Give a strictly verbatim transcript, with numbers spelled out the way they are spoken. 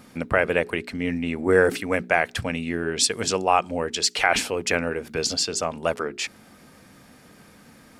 in the private equity community, where if you went back twenty years, it was a lot more just cash flow generative businesses on leverage.